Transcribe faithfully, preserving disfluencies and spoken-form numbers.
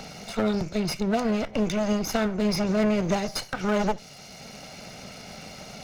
from Pennsylvania, including some Pennsylvania Dutch red